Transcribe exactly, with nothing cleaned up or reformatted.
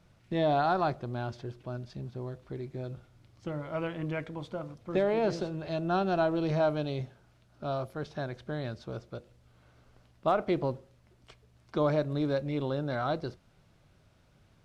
Yeah, I like the Masters blend. It seems to work pretty good. Is there other injectable stuff? There is, and, and none that I really have any uh, first-hand experience with, but a lot of people go ahead and leave that needle in there. I just